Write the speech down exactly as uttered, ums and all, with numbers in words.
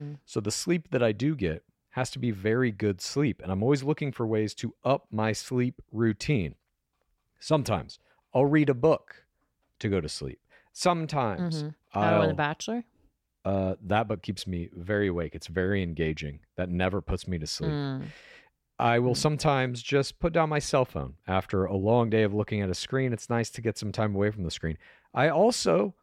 Mm. So the sleep that I do get has to be very good sleep. And I'm always looking for ways to up my sleep routine. Sometimes I'll read a book to go to sleep. Sometimes mm-hmm. I'll... Oh, The Bachelor? Uh, that book keeps me very awake. It's very engaging. That never puts me to sleep. Mm. I will sometimes just put down my cell phone after a long day of looking at a screen. It's nice to get some time away from the screen. I also